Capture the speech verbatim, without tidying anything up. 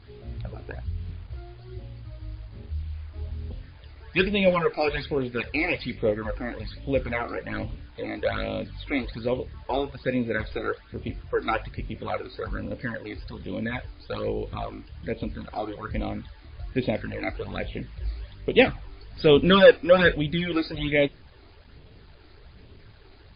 How about that? The other thing I want to apologize for is the Anity program apparently is flipping out right now, and uh, it's strange because all, all of the settings that I've set are for people for not to kick people out of the server, and apparently it's still doing that. So um, that's something that I'll be working on this afternoon after the live stream. But yeah, so know that know that we do listen to you guys.